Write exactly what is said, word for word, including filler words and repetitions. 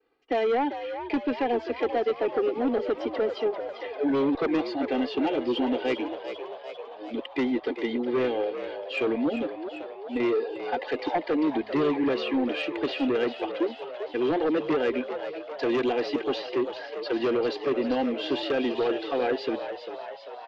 D'ailleurs, que peut faire un secrétaire d'État comme vous dans cette situation? Le commerce international a besoin de règles. Notre pays est un pays ouvert sur le monde, mais après trente années de dérégulation, de suppression des règles partout, il y a besoin de remettre des règles. Ça veut dire de la réciprocité, ça veut dire le respect des normes sociales et du droit du travail, ça veut dire...